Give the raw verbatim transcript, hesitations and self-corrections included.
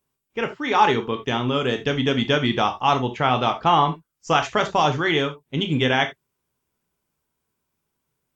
Get a free audiobook download at www.audibletrial.com slash presspause radio, and you can get access